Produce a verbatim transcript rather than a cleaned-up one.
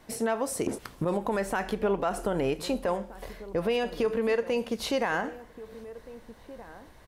ensinar vocês. Vamos começar aqui pelo bastonete. Então, eu venho aqui, eu primeiro tenho que tirar